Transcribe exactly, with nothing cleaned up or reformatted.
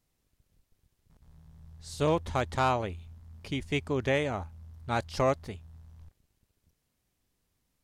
So Tatali, Kifikodea, Nachorti.